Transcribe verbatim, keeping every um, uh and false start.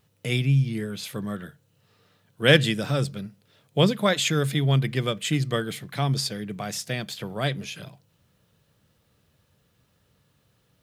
eighty years for murder. Reggie, the husband, wasn't quite sure if he wanted to give up cheeseburgers from commissary to buy stamps to write Michelle.